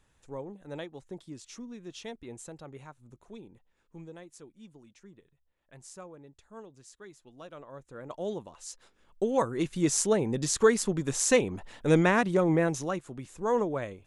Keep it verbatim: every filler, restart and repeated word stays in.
throne, and the knight will think he is truly the champion sent on behalf of the queen, whom the knight so evilly treated. And so an eternal disgrace will light on Arthur and all of us. Or, if he is slain, the disgrace will be the same, and the mad young man's life will be thrown away.